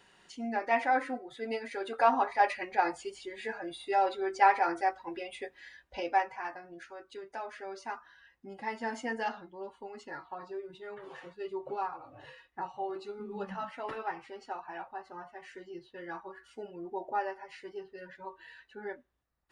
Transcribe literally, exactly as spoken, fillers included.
听的，但是二十五岁那个时候就刚好是他成长期，其实是很需要就是家长在旁边去陪伴他的。你说就到时候像你看像现在很多的风险哈，就有些人五十岁就挂了，然后就是如果他稍微晚生小孩的话，小孩才十几岁，然后父母如果挂在他十几岁的时候，就是